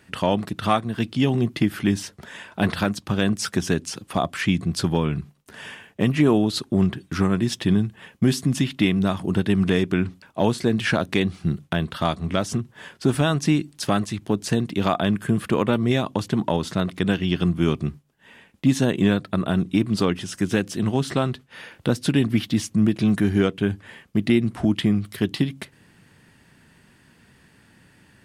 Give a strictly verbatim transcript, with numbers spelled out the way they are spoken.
Traum getragene Regierung in Tiflis ein Transparenzgesetz verabschieden zu wollen. N G Os und Journalistinnen müssten sich demnach unter dem Label ausländische Agenten eintragen lassen, sofern sie zwanzig Prozent ihrer Einkünfte oder mehr aus dem Ausland generieren würden. Dies erinnert an ein ebensolches Gesetz in Russland, das zu den wichtigsten Mitteln gehörte, mit denen Putin Kritik